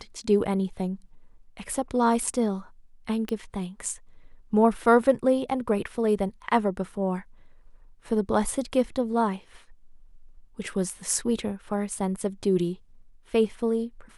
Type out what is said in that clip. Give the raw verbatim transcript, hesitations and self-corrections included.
asked to do anything, except lie still and give thanks, more fervently and gratefully than ever before, for the blessed gift of life, which was the sweeter for her sense of duty faithfully performed.